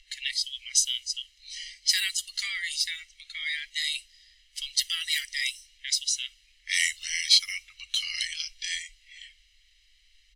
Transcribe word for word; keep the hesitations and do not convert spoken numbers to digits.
connection with my son. So shout out to Bakari, shout out to Bakari Ade from Jabali Ade. That's what's up. Hey man, shout out to Bakari Ade.